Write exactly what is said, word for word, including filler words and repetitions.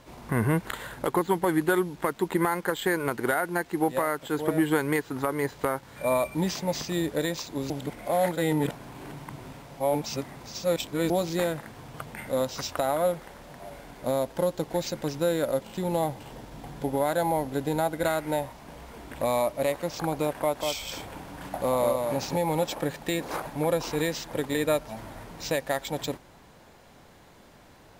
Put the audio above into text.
Uh-huh. Kot smo pa videli, pa tukaj manjka še nadgradnja, ki bo ja, pa čez približno en mesec, dva meseca. Uh, mi smo si res vzdušili, Andrej in on se vozje uh, sestavili, uh, prav tako se pa zdaj aktivno pogovarjamo glede nadgradnje. Uh, rekli smo, da pač uh, ne smemo nič prehteti, mora se res pregledati vse, kakšna črpa.